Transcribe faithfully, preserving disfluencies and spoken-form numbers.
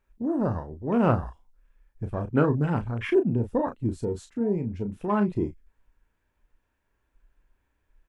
Well, well, if I'd known that, I shouldn't have thought you so strange and flighty.